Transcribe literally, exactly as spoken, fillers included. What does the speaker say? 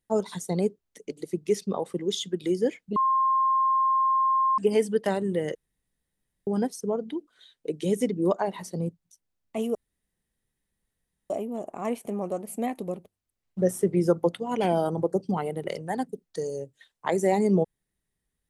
والحسنات اللي في الجسم او في الوش بالليزر. الجهاز بتاع ال... هو نفس برضو الجهاز اللي بيوقع الحسنات، ايوه ايوه عرفت الموضوع ده، سمعته برضو. بس بيظبطوه على نبضات معينة، لان انا كنت عايزة يعني الموضوع